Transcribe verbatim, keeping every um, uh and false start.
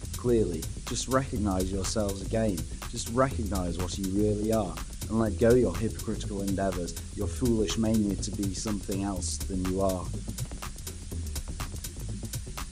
clearly. Just recognise yourselves again. Just recognise what you really are and let go your hypocritical endeavours, your foolish mania to be something else than you are.